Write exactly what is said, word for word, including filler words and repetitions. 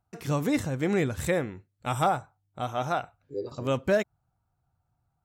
קרבי חייבים להילחם. אהה, אהה. אבל הפרק